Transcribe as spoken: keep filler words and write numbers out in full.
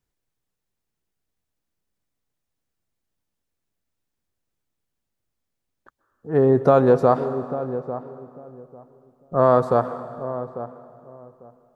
ايطاليا صح. اه صح.